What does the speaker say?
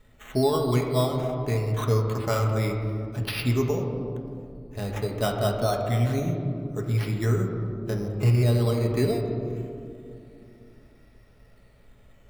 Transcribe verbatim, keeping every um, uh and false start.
For weight loss being so profoundly achievable as a dot dot dot easy or easier than any other way to do it,